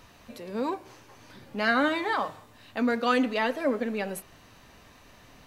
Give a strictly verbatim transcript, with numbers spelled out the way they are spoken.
Do now I know, and we're going to be out there. We're going to be on this.